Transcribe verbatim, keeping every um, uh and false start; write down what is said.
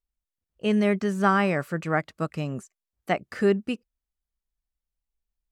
in their desire for direct bookings that could be